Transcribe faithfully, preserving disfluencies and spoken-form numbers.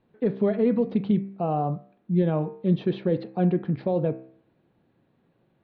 if we're able to keep, um, you know, interest rates under control, that